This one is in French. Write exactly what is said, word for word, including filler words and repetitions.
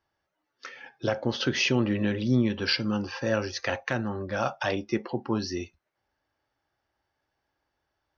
La construction d'une ligne de chemin de fer jusqu'à Kananga a été proposée.